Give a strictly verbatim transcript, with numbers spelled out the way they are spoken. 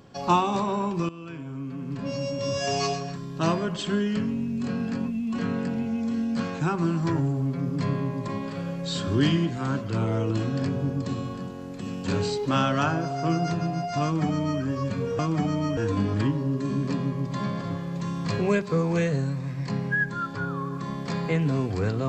on the limb of a tree, coming home, sweetheart darling, just my rifle, pony, pony and me. Whippoorwill in the willow.